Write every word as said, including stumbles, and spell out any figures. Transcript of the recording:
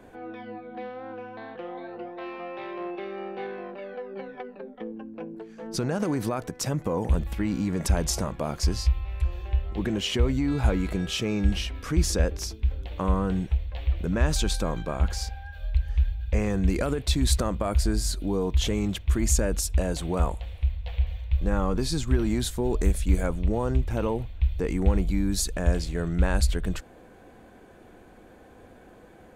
So now that we've locked the tempo on three Eventide stomp boxes, we're going to show you how you can change presets on the master stomp box, and the other two stomp boxes will change presets as well. Now this is really useful if you have one pedal that you want to use as your master control.